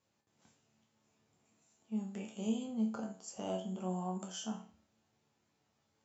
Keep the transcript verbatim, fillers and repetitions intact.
юбилейный концерт дробыша